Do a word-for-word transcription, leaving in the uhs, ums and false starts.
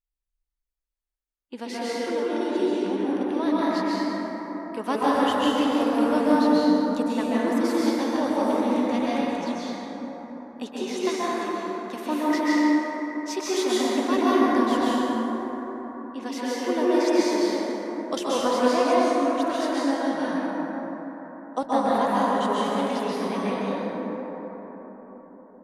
Η Βασιλοπούλα πήγε γύρω από το άνασες και ο Βάταθος πήγε γύρω και την ακολούθησε με τα πόδια με την καρδιά της. Εκεί στάθηκε και φώναξε «Σήκωσε με και πάρε άλλα σου». Η Βασιλοπούλα δίστασε, ώσπου ο βασιλεύς στο συνανταγά. Όταν ο Βάταθος πήγε στην καρδιά